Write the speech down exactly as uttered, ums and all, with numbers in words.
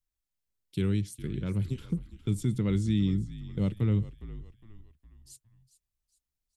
Quiero este, ir al baño. Entonces, ¿te parece si te marco luego?